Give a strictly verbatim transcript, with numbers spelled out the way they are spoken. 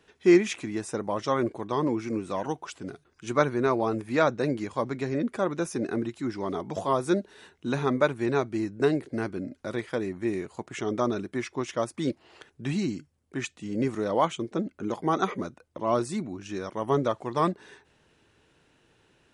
هێریش کریە سەر باژارên Kurdan û jin û zarok kuştine. Ji ber vêna wan viya dengê xwe bigehînin kar bi destên Emerîkî û ji wan bixwazin li hember vêna bêdeng nebin. Rêxerê vê xwepêşandana li pêş Koçka Spî duhî piştî nîvroya Washington Luqman Ehmed razî bû ji revanda Kurdan